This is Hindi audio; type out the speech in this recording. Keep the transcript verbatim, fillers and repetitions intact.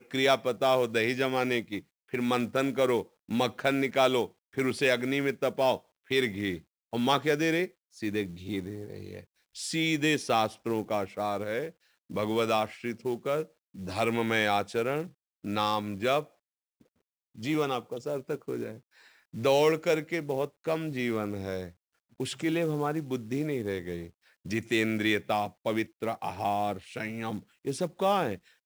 क्रिया पता हो दही जमाने की, फिर मंथन करो, मक्खन निकालो, फिर उसे अग्नि में तपाओ, फिर घी। और माँ क्या दे रही? सीधे घी दे रही है। सीधे शास्त्रों का सार है। भगवद आश्रित होकर धर्म में आचरण, नाम जप, जीवन आपका सार्थक हो जाए। दौड़ करके बहुत कम जीवन है, उसके लिए हमारी बुद्धि नहीं रह गई। जितेंद्रियता, पवित्र आहार, संयम, ये सब कहाँ है?